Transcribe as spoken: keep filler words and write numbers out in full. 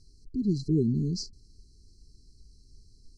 but he's very nice.